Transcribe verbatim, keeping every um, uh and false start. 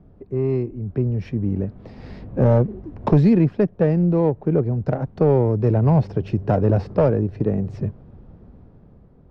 e impegno civile, eh, così riflettendo quello che è un tratto della nostra città, della storia di Firenze.